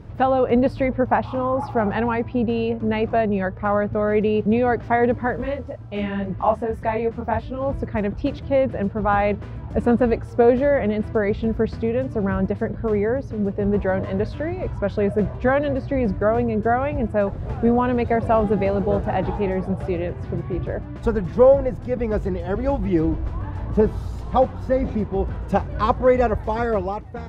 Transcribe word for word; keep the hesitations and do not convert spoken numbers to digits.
Fellow industry professionals from N Y P D, NYPA, New York Power Authority, New York Fire Department, and also Skydio professionals to kind of teach kids and provide a sense of exposure and inspiration for students around different careers within the drone industry, especially as the drone industry is growing and growing, and so we want to make ourselves available to educators and students for the future. So the drone is giving us an aerial view to help save people, to operate at a fire a lot faster.